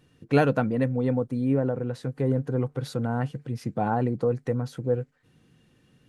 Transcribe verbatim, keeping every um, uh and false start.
Claro, también es muy emotiva la relación que hay entre los personajes principales y todo el tema es súper